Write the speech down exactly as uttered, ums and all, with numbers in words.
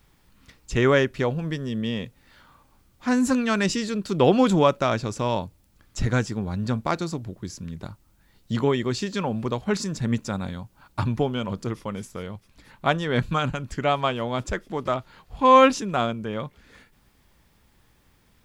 제이와이피와 혼비님이 환승연애 시즌이 너무 좋았다 하셔서 제가 지금 완전 빠져서 보고 있습니다. 이거 이거 시즌 일보다 훨씬 재밌잖아요. 안 보면 어쩔 뻔했어요. 아니 웬만한 드라마, 영화, 책보다 훨씬 나은데요.